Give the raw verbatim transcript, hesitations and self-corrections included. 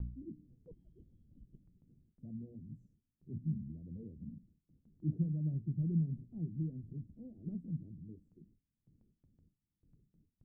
Måns och himlade med ögonen. I själva verket hade Måns aldrig ens hört talas om tant Lustig.